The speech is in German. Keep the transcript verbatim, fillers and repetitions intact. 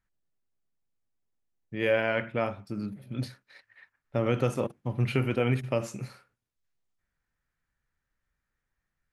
Ja, klar. Da wird das auf auf dem Schiff wird aber nicht passen.